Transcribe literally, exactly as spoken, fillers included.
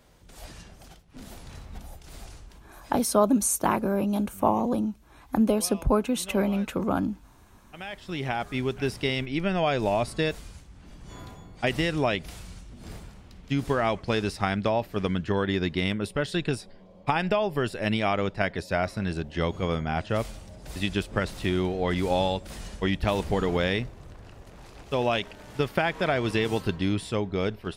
I saw them staggering and falling, and their supporters well, you know turning what? to run. I'm actually happy with this game. Even though I lost it, I did like super outplay this Heimdall for the majority of the game, especially because Heimdall versus any auto attack assassin is a joke of a matchup, because you just press two or you ult or you teleport away. So like the fact that I was able to do so good for